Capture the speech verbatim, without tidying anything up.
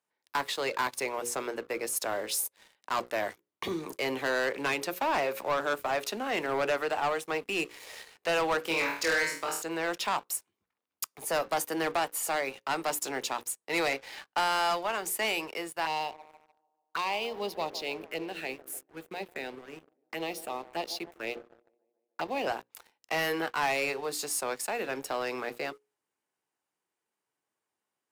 actually acting with some of the biggest stars out there in her nine to five or her five to nine or whatever the hours might be that a working actor is busting their chops. So busting their butts. Sorry, I'm busting her chops. Anyway, uh, what I'm saying is that I was watching In the Heights with my family, and I saw that she played Abuela. And I was just so excited. I'm telling my family